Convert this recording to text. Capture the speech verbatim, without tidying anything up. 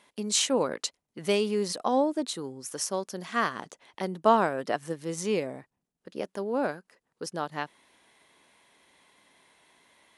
In short, they used all the jewels the Sultan had and borrowed of the vizier, but yet the work was not half